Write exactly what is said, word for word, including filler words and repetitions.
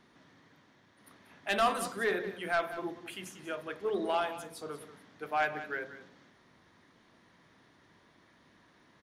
And on this grid, you have little pieces, you have like little lines that sort of divide the grid.